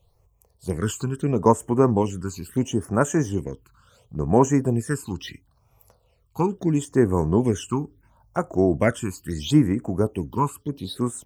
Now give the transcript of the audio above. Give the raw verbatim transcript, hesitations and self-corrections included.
Завръщането на Господа може да се случи в нашия живот, но може и да не се случи. Колко ли ще е вълнуващо, ако обаче сте живи, когато Господ Исус